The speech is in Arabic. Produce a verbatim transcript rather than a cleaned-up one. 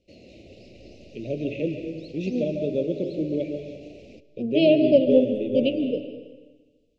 الهادي الحلو مفيش الكلام ده، ده ميك اب كل واحد. دي عند الممثلين